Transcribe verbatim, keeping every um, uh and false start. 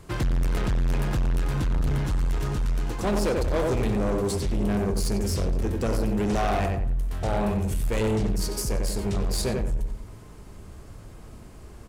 The concept of the minimal was to be an analog synthesizer that doesn't rely on fame and success of an old synth.